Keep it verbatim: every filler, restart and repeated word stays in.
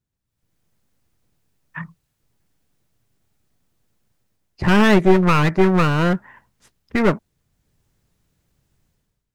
ใช่เกมหมาเกมหมาที่แบบ